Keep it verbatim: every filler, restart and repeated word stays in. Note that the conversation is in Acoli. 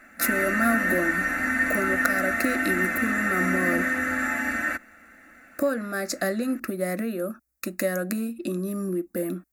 Cweyo ma ogom kun okato ki i wi kulu ma mol pol mac aling twic aryo kiketogi i nyim wi pem.